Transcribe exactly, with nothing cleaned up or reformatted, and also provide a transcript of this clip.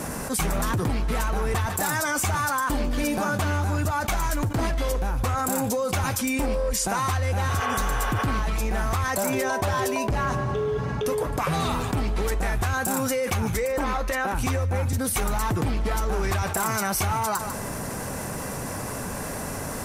do seu lado e a loira tá na sala. Enquanto a ruiva tá no canto, vamos gozar que hoje tá legal. Aí não adianta ligar, tô com pau. Foi tentando recuperar o tempo que eu perdi do seu lado e a loira tá na sala.